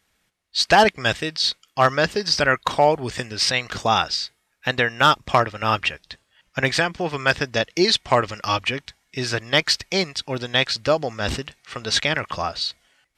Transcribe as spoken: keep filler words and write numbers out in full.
Static methods are methods that are called within the same class, and they're not part of an object. An example of a method that is part of an object is the nextInt or the nextDouble method from the scanner class.